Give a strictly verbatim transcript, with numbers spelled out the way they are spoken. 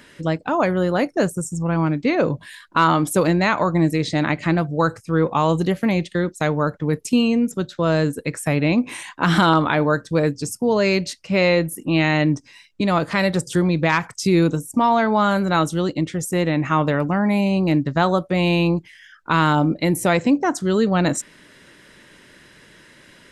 like, oh, I really like this. This is what I want to do. Um, so in that organization, I kind of worked through all of the different age groups. I worked with teens, which was exciting. Um, I worked with just school age kids, and, you know, it kind of just threw me back to the smaller ones. And I was really interested in how they're learning and developing. Um, and so I think that's really when it's